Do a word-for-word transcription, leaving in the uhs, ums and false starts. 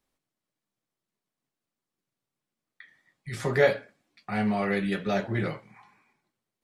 You forget I'm already a Black Widow.